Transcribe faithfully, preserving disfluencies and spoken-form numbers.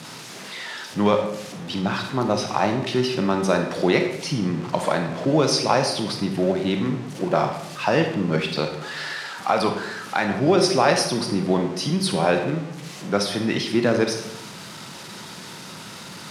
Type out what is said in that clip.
Nur, wie macht man das eigentlich, wenn man sein Projektteam auf ein hohes Leistungsniveau heben oder halten möchte? Also ein hohes Leistungsniveau im Team zu halten, das finde ich weder selbst